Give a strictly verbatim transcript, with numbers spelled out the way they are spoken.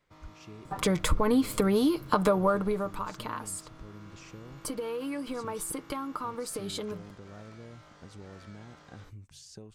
Chapter twenty-three of the Word Weaver podcast. Today you'll hear my sit-down conversation with Delilah as well as Matt. I'm so